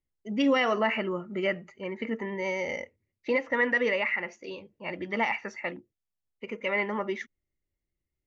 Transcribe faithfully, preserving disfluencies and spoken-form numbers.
دي هواية والله حلوة بجد، يعني فكرة ان في ناس كمان ده بيريحها نفسيا، يعني بيديلها احساس حلو. فكرة كمان ان هما بيشوفوا